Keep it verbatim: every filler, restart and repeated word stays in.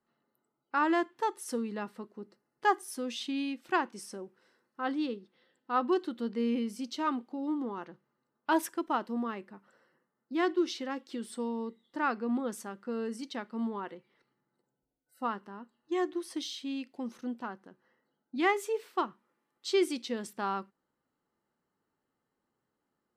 Alea tată-său i le-a făcut, tată-său și frate-său, al ei. A bătut-o de ziceam că o omoară. A scăpat-o maica. I-a dus și Rachiu să o tragă măsa, că zicea că moare. Fata i-a dusă și confruntată. Ia zi, fa, ce zice ăsta